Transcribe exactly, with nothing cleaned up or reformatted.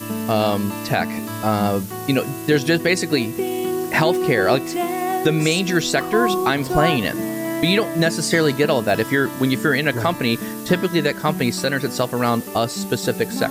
um, tech. Uh, you know, there's just basically healthcare, like the major sectors I'm playing in. But you don't necessarily get all of that. If you're when if you're in a company, typically that company centers itself around a specific sector.